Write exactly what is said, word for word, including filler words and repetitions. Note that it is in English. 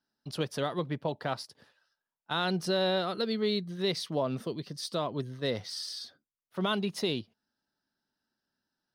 on Twitter at Rugby Podcast. And uh, let me read this one. I thought we could start with this from Andy T.